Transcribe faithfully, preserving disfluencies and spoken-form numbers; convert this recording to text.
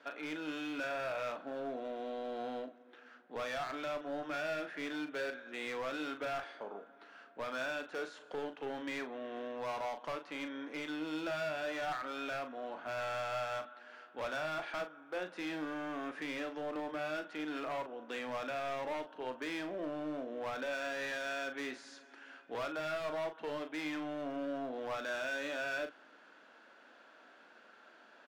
إلا هو ويعلم ما في البر والبحر وما تسقط من ورقة إلا يعلمها ولا حبة في ظلمات الأرض ولا رطب ولا يابس ولا رطب ولا يابس